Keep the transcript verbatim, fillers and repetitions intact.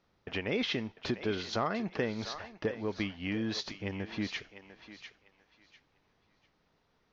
imagination to design things that will be used in the future.